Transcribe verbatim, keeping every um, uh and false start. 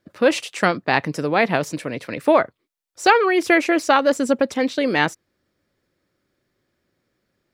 pushed Trump back into the White House in twenty twenty-four. Some researchers saw this as a potentially massive